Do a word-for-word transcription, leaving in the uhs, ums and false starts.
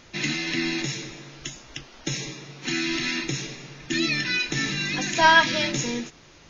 I saw him since